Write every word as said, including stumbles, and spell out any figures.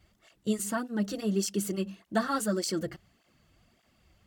İnsan-makine ilişkisini daha az alışıldık